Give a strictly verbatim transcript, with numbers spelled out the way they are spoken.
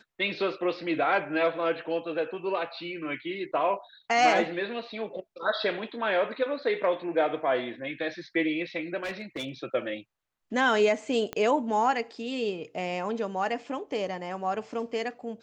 tem suas proximidades, né? Afinal de contas, é tudo latino aqui e tal. É. Mas, mesmo assim, o contraste é muito maior do que você ir para outro lugar do país, né? Então, essa experiência é ainda mais intensa também. Não, e assim, eu moro aqui, é, onde eu moro é fronteira, né? Eu moro fronteira com